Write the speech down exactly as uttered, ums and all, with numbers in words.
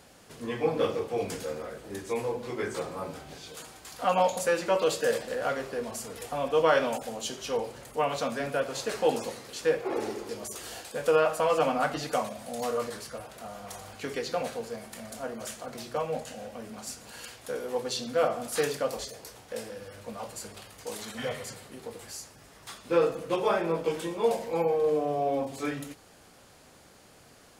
日本だと公務じゃない、その区別は何なんでしょう。あの政治家として挙げています、あのドバイの出張はもちろん全体として公務として言っています。ただ、さまざまな空き時間もあるわけですから、休憩時間も当然あります、空き時間もあります。僕自身が政治家として、このアップすると、自分でアップするということです。じゃあ、ドバイの時のツイ